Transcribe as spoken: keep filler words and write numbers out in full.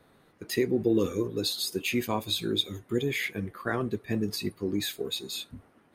The table below lists the chief officers of British and Crown Dependency police forces.